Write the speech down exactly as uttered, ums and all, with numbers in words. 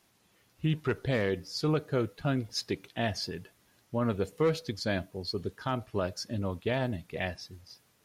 He prepared silicotungstic acid, one of the first examples of the complex inorganic acids.